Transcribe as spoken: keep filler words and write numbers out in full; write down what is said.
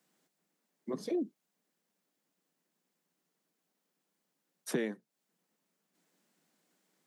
No sé. Sí.